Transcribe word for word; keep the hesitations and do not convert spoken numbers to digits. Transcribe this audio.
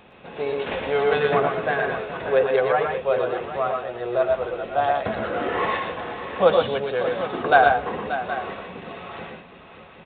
See, you really want to stand with your right foot in the front and your left foot in the back. Push with your left.